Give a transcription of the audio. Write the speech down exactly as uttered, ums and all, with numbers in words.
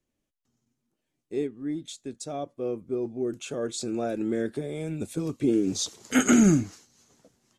It reached the top of Billboard charts in Latin America and the Philippines.